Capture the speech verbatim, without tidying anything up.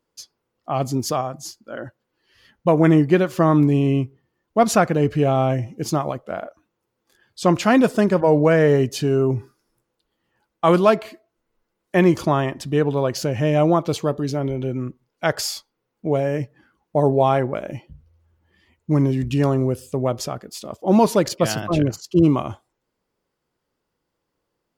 odds and sods there. But when you get it from the WebSocket A P I, it's not like that. So I'm trying to think of a way to, I would like any client to be able to like say, hey, I want this represented in X way or Y way when you're dealing with the WebSocket stuff. Almost like specifying gotcha. a schema.